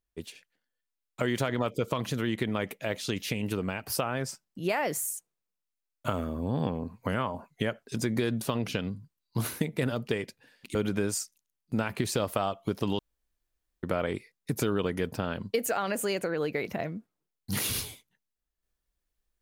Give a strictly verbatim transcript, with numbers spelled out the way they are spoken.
page. Are you talking about the functions where you can like actually change the map size? Yes. Oh, wow. Yep. It's a good function. Like an update. Go to this, knock yourself out with the little everybody. It's a really good time. It's honestly, it's a really great time.